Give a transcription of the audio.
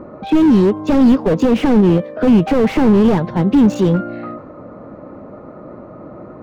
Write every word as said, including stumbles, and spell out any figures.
轩尼将以火箭少女和宇宙少女两团并行。